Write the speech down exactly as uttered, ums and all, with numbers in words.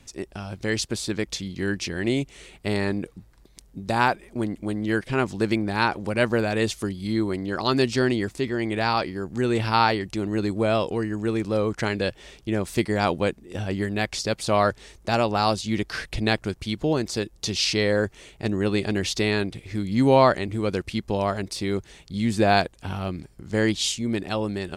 uh, very specific to your journey. And that when when you're kind of living that, whatever that is for you, and you're on the journey, you're figuring it out, you're really high, you're doing really well, or you're really low, trying to, you know, figure out what uh, your next steps are, that allows you to c- connect with people and to, to share and really understand who you are and who other people are, and to use that um, very human element